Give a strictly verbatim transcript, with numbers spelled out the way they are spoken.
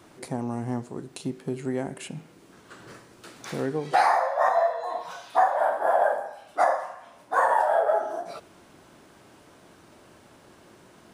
Camera on him for to keep his reaction. There he goes.